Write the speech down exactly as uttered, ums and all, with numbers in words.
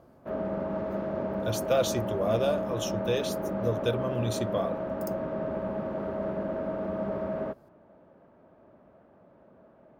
Està situada al sud-est del terme municipal.